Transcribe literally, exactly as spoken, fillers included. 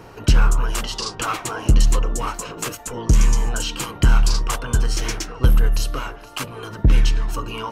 Jock, my head is still dark, my head is slow to walk. Fifth pull in and now she can't talk. Pop another Xan, left her at the spot. Get another bitch, fucking your